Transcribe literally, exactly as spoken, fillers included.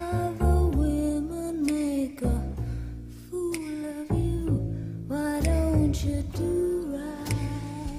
Other women make a fool of you. Why don't you do right?